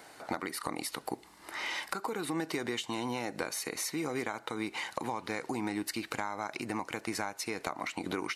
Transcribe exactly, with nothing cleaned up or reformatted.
na Bliskom istoku. Kako razumeti objašnjenje da se svi ovi ratovi vode u ime ljudskih prava i demokratizacije tamošnjih društva?